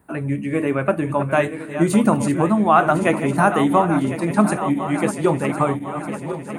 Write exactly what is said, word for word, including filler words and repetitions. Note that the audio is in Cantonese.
令粵語嘅地位不斷降低。與此同時，普通話等嘅其他地方語言正侵蝕粵語嘅使用地區。